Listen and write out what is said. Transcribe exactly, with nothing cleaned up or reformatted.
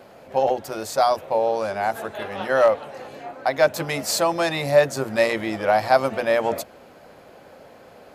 Pole to the South Pole in Africa and Europe, I got to meet so many heads of Navy that I haven't been able to